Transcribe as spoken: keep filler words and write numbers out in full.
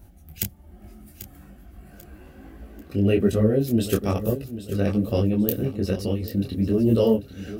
Labor Torres, Mister Pop-Up, as I've been calling him lately, because that's all he seems to be doing. And all